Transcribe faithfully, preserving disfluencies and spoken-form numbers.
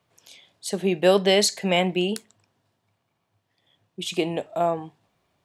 So if we build this, Command B, we should get um,